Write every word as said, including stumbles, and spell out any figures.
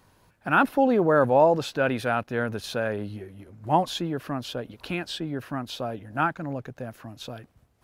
And I'm fully aware of all the studies out there that say you, you won't see your front sight, you can't see your front sight, you're not going to look at that front sight.